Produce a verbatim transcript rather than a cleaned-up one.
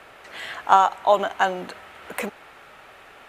uh, on and